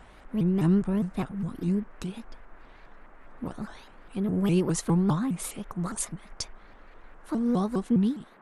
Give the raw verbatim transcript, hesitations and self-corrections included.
Remember that what you did? Well, in a way it was for my sake, wasn't it? For love of me,